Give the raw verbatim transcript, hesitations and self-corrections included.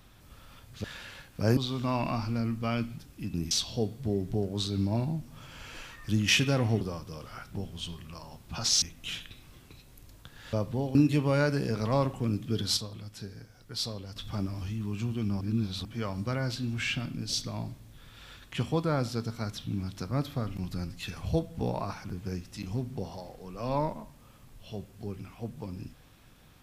و اهل البدع این نیست. حب و بغض ما ریشه در حب دارد، بغض الله پس یک و بغض این که باید اقرار کنید به رسالت رسالت پناهی وجود نامین پیامبر عظیم الشأن اسلام که خود حضرت ختمی مرتبت فرمودند که حب اهل بیتی حب هؤلاء حب حبنی